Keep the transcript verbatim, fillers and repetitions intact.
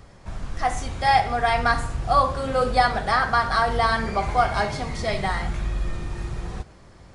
Kasite moraimas. Oh, kulo yamada ban ao lan bọc quạt ao trong trời đài.